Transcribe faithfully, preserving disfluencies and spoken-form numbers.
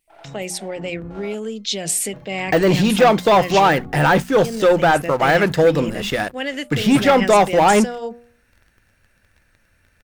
place where they really just sit back and then he jumps offline, and I feel so bad for him. I haven't told him this yet, but he jumped offline.